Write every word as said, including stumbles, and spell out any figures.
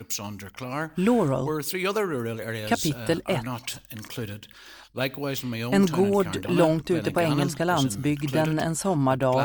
Laurel, kapitel ett. En gård långt ute på engelska landsbygden en sommardag